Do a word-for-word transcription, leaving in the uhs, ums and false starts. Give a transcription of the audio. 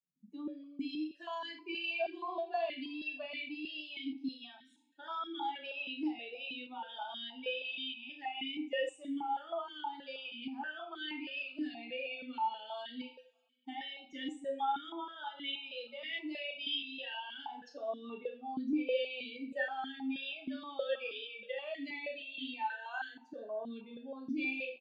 तुम दिखाते हो बड़ी बड़ी अखियाँ, हमारे घर वाले हैं चश्मा वाले, हमारे घर वाले हैं चश्मा वाले। डगरिया छोड़ मुझे जाने दो रे, डगरिया छोड़ मुझे